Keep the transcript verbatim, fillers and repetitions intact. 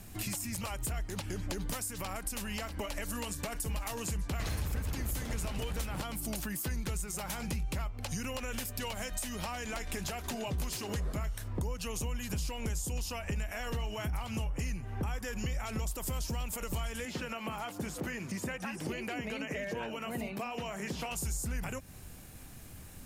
He sees my attack, Im Im impressive, I had to react, but everyone's back to my arrows impact. Fifteen fingers, I'm more than a handful. Three fingers is a handicap. You don't wanna lift your head too high like Kenjaku, I push your wig back. Gojo's only the strongest soldier in an era where I'm not in. I'd admit I lost the first round for the violation, I might have to spin. He said he'd win, I ain't gonna age well when I'm full power, his chance is slim. I don't